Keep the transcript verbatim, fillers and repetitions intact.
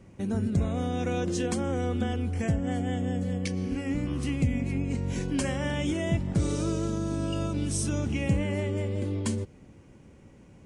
넌 멀어져만 가는지 나의 꿈속에